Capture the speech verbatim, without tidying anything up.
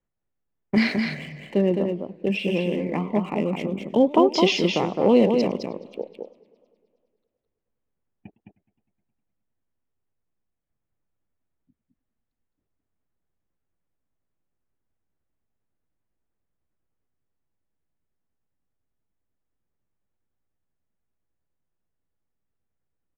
对的，就是然后还有什么欧包，其实反欧也比较容易做。